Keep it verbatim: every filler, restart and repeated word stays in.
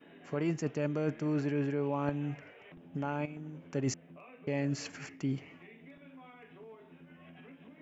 fourteen September two thousand one, nine thirty seconds fifty.